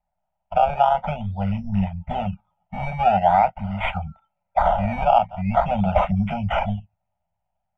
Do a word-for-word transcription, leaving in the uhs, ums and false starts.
该拉镇为缅甸伊洛瓦底省皮亚迪县的行政区。